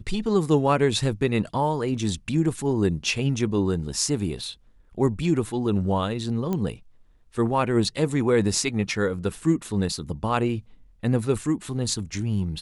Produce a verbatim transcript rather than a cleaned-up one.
People of the waters have been in all ages beautiful and changeable and lascivious, or beautiful and wise and lonely. For water is everywhere the signature of the fruitfulness of the body and of the fruitfulness of dreams.